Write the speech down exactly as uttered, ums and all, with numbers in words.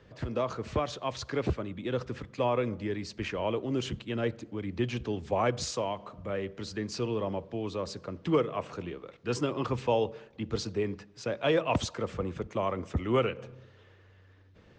Het vandag 'n vars afskrif van die beëdigde verklaring deur die spesiale ondersoekeenheid oor die Digital Vibes saak by president Cyril Ramaphosa se kantoor afgelewer. Dis nou in geval die president sy eie afskrif van die verklaring verloor het.